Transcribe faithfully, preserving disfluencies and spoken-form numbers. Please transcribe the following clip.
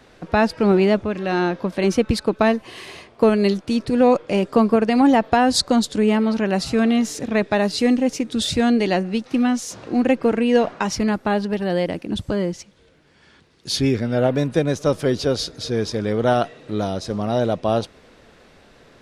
La paz promovida por la Conferencia Episcopal con el título eh, Concordemos la paz, construyamos relaciones, reparación y restitución de las víctimas, un recorrido hacia una paz verdadera. ¿Qué nos puede decir? Sí, generalmente en estas fechas se celebra la Semana de la Paz